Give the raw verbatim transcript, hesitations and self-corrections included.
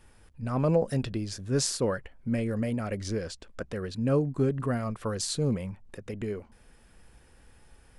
Nominal entities of this sort may or may not exist, but there is no good ground for assuming that they do.